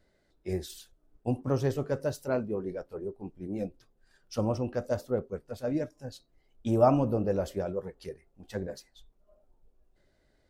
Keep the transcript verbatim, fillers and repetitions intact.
es un proceso catastral de obligatorio cumplimiento. Somos un catastro de puertas abiertas y vamos donde la ciudad lo requiere. Muchas gracias.